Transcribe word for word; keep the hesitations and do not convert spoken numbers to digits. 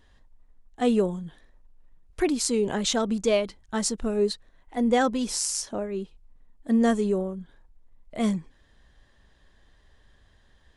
I yawn. Pretty soon I shall be dead, I suppose, and they'll be sorry. Another yawn. And